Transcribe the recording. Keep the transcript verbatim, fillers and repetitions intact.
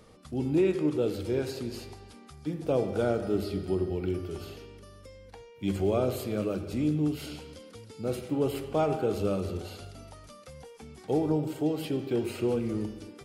o negro das vestes pintalgadas de borboletas, e voassem aladinos nas tuas parcas asas, ou não fosse o teu sonho